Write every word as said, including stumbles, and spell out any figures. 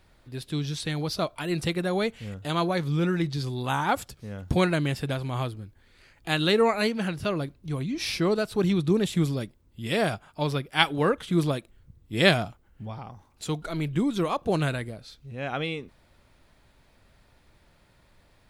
This dude was just saying, what's up? I didn't take it that way. Yeah. And my wife literally just laughed, yeah. pointed at me and said, that's my husband. And later on, I even had to tell her, like, yo, are you sure that's what he was doing? And she was like, yeah. I was like, at work? She was like, yeah. Wow. So, I mean, dudes are up on that, I guess. Yeah, I mean,